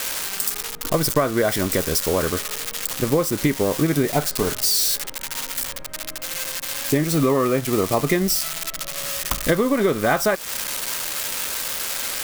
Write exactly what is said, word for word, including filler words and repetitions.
I'll be surprised if we actually don't get this, but whatever. The voice of the people, leave it to the experts. Dangerously lower relationship with the Republicans? If we were going to go to that side...